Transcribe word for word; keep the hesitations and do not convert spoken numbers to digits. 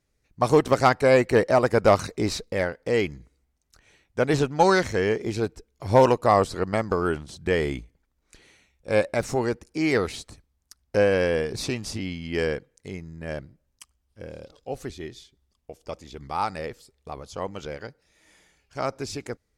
Maar goed, we gaan kijken. Elke dag is er één. Dan is het morgen is het Holocaust Remembrance Day. Uh, en voor het eerst uh, sinds hij uh, in uh, uh, office is, of dat hij zijn baan heeft, laten we het zo maar zeggen, gaat de